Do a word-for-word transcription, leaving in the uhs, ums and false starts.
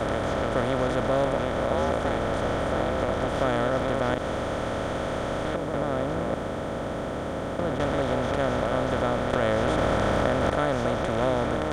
For he was above all things, the fire of divine divine, diligently intent on devout prayers, and kindly to all that